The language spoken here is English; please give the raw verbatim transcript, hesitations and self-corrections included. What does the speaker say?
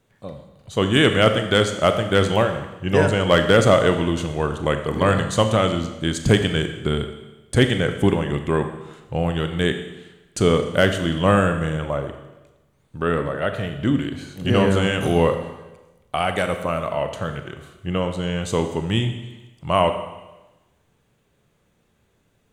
Uh, so yeah, man, I think that's I think that's learning. You know yeah. what I'm saying? Like that's how evolution works. Like the learning sometimes is is taking it the taking that foot on your throat or on your neck to actually learn, man. Like, bro, like I can't do this. You yeah. know what I'm saying? Or I gotta find an alternative. You know what I'm saying? So for me, my